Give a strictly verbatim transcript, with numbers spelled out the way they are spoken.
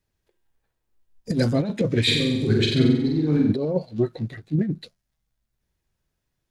El aparato a presión puede estar dividido en dos o más compartimentos.